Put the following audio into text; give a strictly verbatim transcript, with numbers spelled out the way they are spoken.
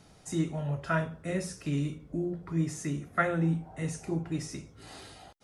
See it one more time. Est-ce que vous pressé? Finally, est-ce que vous pressé?